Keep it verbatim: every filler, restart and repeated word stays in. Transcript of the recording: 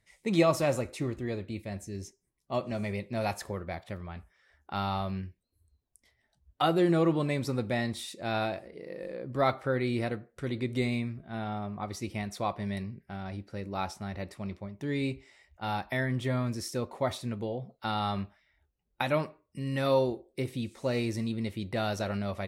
I think he also has like two or three other defenses. Oh, no, maybe. No, that's quarterback. Never mind. Um, other notable names on the bench. Uh, Brock Purdy had a pretty good game. Um, obviously, can't swap him in. Uh, he played last night, had twenty point three. Uh, Aaron Jones is still questionable. Um, I don't know if he plays, and even if he does, I don't know if I